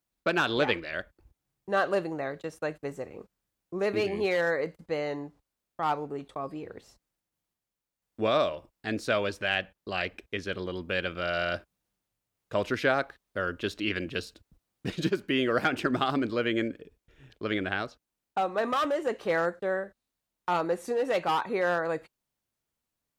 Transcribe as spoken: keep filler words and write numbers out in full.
But not living yeah. there. Not living there, just like visiting. Living mm-hmm. here, it's been probably twelve years. Whoa. And so is that like, is it a little bit of a culture shock, or just even just just being around your mom and living in living in the house? Uh, my mom is a character. Um, as soon as I got here, like